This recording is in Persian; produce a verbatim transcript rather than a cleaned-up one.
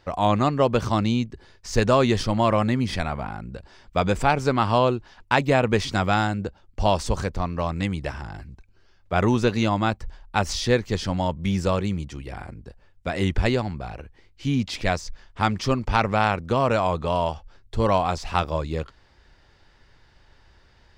آنان را بخوانید صدای شما را نمیشنوند و به فرض محال اگر بشنوند پاسختان را نمیدهند و روز قیامت از شرک شما بیزاری میجویند. و ای پیامبر، هیچ کس همچون پروردگار آگاه تو را از حقایق